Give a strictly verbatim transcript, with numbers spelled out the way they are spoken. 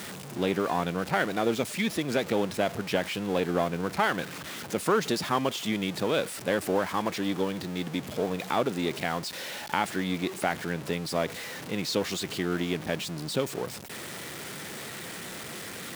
later on in retirement. Now, there's a few things that go into that projection later on in retirement. The first is, how much do you need to live? Therefore, how much are you going to need to be pulling out of the accounts after you get factor in things like any Social Security and pensions and so forth.